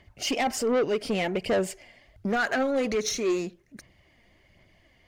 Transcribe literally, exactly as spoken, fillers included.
She absolutely can, because not only did she